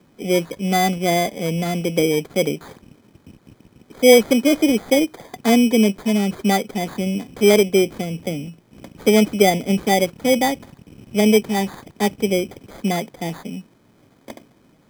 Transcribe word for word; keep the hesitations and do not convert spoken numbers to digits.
with non-debated cities. For simplicity's sake, I'm going to turn on Smart Caching to let it do its own thing. So once again, inside of Playback, Render Cache, activate Smart Caching.